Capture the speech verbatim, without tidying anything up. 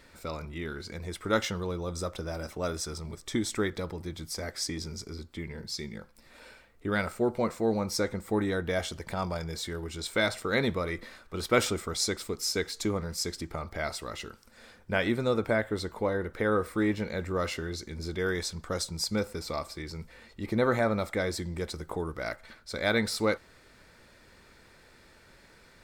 N F L in years, and his production really lives up to that athleticism with two straight double-digit sack seasons as a junior and senior. He ran a four point four one second forty-yard dash at the Combine this year, which is fast for anybody, but especially for a six foot six, two hundred sixty pound pass rusher. Now, even though the Packers acquired a pair of free agent edge rushers in Za'Darius and Preston Smith this offseason, you can never have enough guys who can get to the quarterback. So adding Sweat